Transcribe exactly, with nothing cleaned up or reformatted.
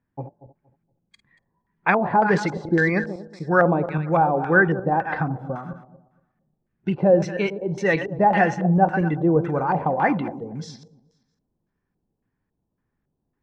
I don't have this experience where I'm like, wow, where did that come from? Because it, it's like, that has nothing to do with what I how I do things.